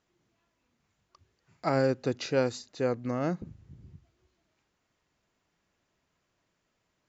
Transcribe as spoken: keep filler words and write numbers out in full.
а это часть одна